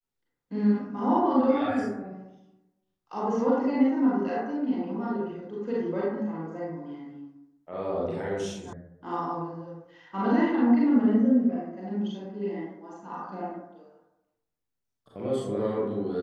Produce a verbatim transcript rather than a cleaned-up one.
إمم، ما هو موضوع ال للأسف. آه، بس هو الفكرة إن أنت أمّا بتقدّم يعني هُم اللي بيحطّوك في الdepartment على مزاجهم يعني. آه، دي حاجة مش آه، آه، بالضبط. عامةً إحنا ممكن لمّا ننزل نبقى نتكلّم بشكل يعني موسّع أكتر عن الموضوع ده. خلاص، وأنا برضه